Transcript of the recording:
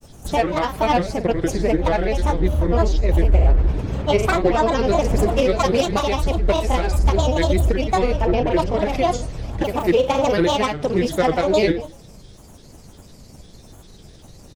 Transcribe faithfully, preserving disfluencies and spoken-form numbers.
se producen carreras, audífonos, etcétera. Están colaborando también varias empresas también en el distrito y también en los colegios que facilitan de manera turística también.